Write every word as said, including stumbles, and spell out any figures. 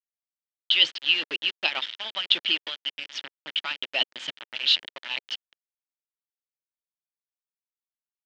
just you, but you've got a whole bunch of people in the newsroom who are trying to vet this information, correct?